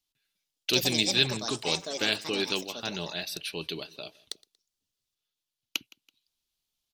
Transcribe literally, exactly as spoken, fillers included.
Doeddwn i ddim yn gwybod beth oedd y wahanol ers y tro diwethaf.